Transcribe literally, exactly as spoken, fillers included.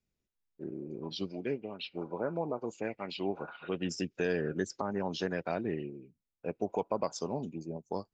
Euh, je voulais, là, je veux vraiment la refaire un jour, revisiter l'Espagne en général et, et pourquoi pas Barcelone une deuxième fois.